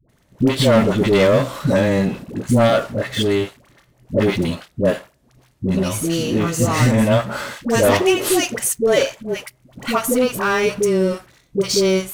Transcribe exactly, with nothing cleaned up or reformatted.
restart the video, and it's not actually everything that you know. See, you know? Well, so, that means like split. Like Housemate's I do dishes,